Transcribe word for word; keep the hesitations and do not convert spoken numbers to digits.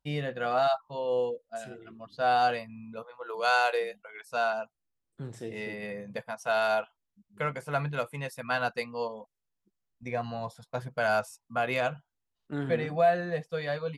Ir al trabajo, a Sí, almorzar en los mismos lugares, regresar, mm, sí, sí. eh, descansar. Creo que solamente los fines de semana tengo, digamos, espacio para s- variar, pero Ujú. igual estoy algo